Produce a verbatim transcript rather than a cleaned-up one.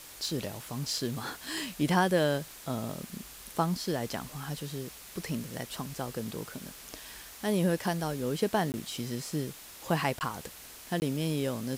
治疗方式嘛，以他的呃方式来讲的话，他就是不停的在创造更多可能。那你会看到有一些伴侣其实是会害怕的，它里面也有那